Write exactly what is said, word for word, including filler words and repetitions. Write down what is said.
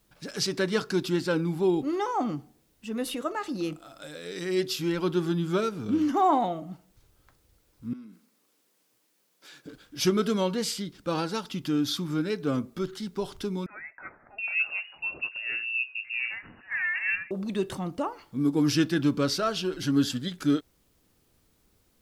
C'est-à-dire que tu es à nouveau... Non, je me suis remariée. Et tu es redevenue veuve? Non. Hmm. Je me demandais si, par hasard, tu te souvenais d'un petit porte-monnaie. Au bout de trente ans? Mais comme j'étais de passage, je me suis dit que...